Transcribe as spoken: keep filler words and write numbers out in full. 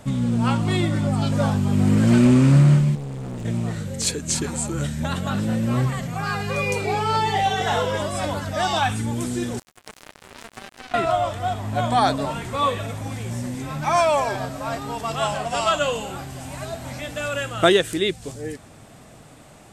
这确实。È pago. Ma chi è Filippo?